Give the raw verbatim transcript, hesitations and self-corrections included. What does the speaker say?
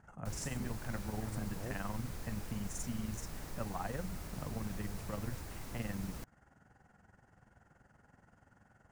uh, Samuel kind of rolls into town, and he sees Eliab, uh, one of David's brothers, and